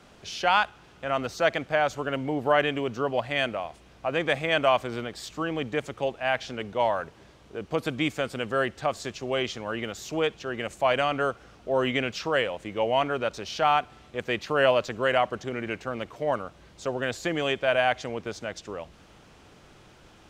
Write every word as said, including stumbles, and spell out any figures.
shot, and on the second pass, we're going to move right into a dribble handoff. I think the handoff is an extremely difficult action to guard. It puts a defense in a very tough situation where you're going to switch, or you're going to fight under, or you're going to trail. If you go under, that's a shot. If they trail, that's a great opportunity to turn the corner. So we're going to simulate that action with this next drill.